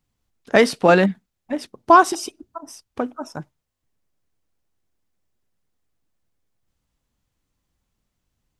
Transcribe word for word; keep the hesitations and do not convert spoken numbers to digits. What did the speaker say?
É spoiler. É spo- Passe sim, passe. Pode passar.